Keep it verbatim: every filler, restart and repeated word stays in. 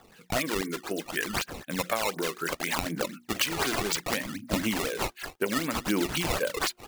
angering the cool kids and the power brokers behind them. If Jesus is a king, and he is, then we must do what he says.